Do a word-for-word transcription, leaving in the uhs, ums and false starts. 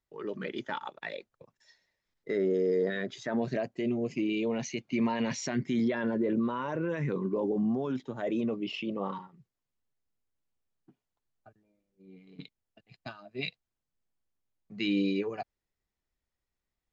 lo meritava, ecco. E ci siamo trattenuti una settimana a Sant'Iliana del Mar, che è un luogo molto carino vicino a, alle, alle cave di ora